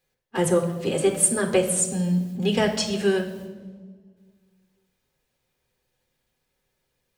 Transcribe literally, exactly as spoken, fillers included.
Also, wir ersetzen am besten negative